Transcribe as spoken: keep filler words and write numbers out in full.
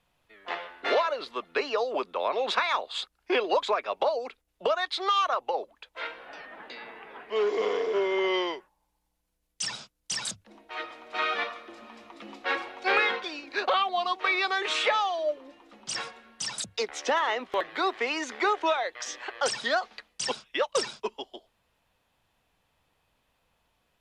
What is the deal with Donald's house? It looks like a boat, but it's not a boat. Mickey, I want to be in a show. It's time for Goofy's Goofworks. Uh, yep. Yep.